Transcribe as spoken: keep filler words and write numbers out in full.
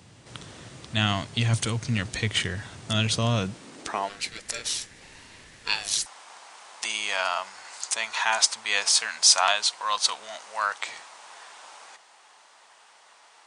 Now, you have to open your picture. Now, there's a lot of problems with this, as the um, thing has to be a certain size or else it won't work.